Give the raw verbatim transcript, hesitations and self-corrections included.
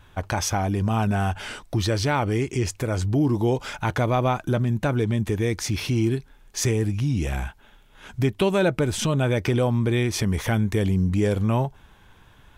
La casa alemana, cuya llave, Estrasburgo, acababa lamentablemente de exigir, se erguía. De toda la persona de aquel hombre, semejante al invierno,